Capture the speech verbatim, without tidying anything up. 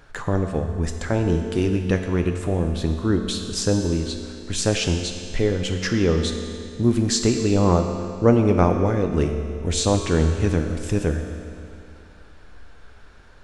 Carnival, with tiny, gaily decorated forms in groups, assemblies, processions, pairs or trios, moving stately on, running about wildly, or sauntering hither or thither.